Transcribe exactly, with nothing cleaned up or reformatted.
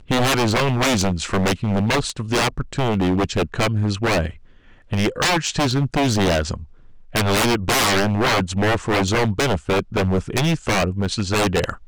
He had his own reasons for making the most of the opportunity which had come his way, and he urged his enthusiasm, and laid it bare in words more for his own benefit than with any thought of Missus Adair.